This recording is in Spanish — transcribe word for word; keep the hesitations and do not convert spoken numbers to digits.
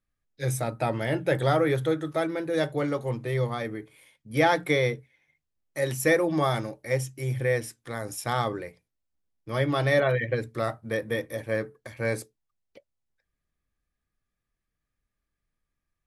Exactamente, claro, yo estoy totalmente de acuerdo contigo, Jaime, ya que el ser humano es irreemplazable. No hay manera de, respla- de, de re- res-